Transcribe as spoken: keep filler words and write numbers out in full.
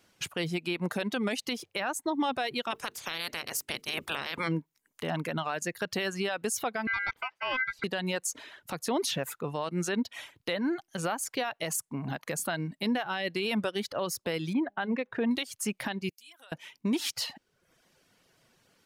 Gespräche geben könnte, möchte ich erst noch mal bei Ihrer Partei, der S P D, bleiben, deren Generalsekretär Sie ja bis vergangene Woche, Sie dann jetzt Fraktionschef geworden sind. Denn Saskia Esken hat gestern in der A R D im Bericht aus Berlin angekündigt, sie kandidiere nicht